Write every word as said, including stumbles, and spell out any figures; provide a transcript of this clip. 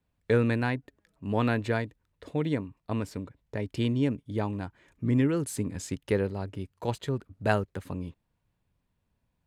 Ilmenite, ꯃꯣꯅꯥꯖꯥꯏꯠ, thorium ꯑꯃꯁꯨꯡ ꯇꯥꯏꯇꯦꯅꯤꯌꯝ ꯌꯥꯎꯅ ꯃꯤꯅꯔꯦꯜꯁꯤꯡ ꯑꯁꯤ ꯀꯦꯔꯂꯥꯒꯤ ꯀꯣꯁꯇꯦꯜ ꯕꯦꯜꯠꯇ ꯐꯪꯏ꯫